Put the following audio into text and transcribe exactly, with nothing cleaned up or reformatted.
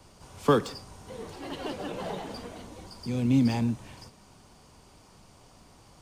Furt. You and me, man.